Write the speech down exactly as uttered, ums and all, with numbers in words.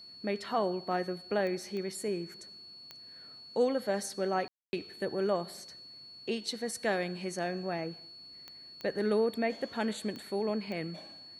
made whole by the blows he received. All of us were like sheep that were lost, each of us going his own way. But the Lord made the punishment fall on him